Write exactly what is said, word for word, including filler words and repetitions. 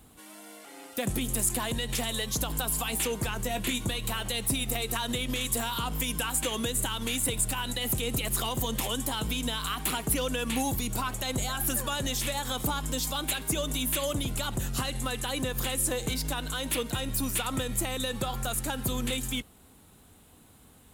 Der Beat ist keine Challenge, doch das weiß sogar der Beatmaker. Der zieht Hater ne Meter ab, wie das nur Mister Meeseeks kann. Es geht jetzt rauf und runter wie ne Attraktion im Moviepark. Dein erstes Mal ne schwere Fahrt, ne Schwanzaktion, die so nie gab. Halt mal deine Fresse, ich kann eins und eins zusammenzählen, doch das kannst du nicht wie